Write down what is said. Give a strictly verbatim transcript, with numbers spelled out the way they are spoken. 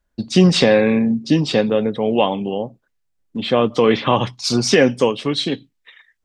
金钱金钱的那种网罗，你需要走一条直线走出去。